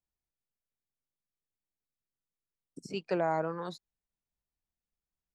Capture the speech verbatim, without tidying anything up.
Sí, claro, no.